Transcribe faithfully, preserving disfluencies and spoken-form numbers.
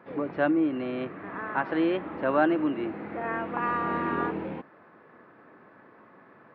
Mbok Jamini. Asli Jawane pundi? Jawa